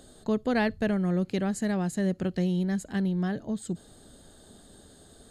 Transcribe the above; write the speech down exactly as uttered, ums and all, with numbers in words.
corporal, pero no lo quiero hacer a base de proteínas animal o sub.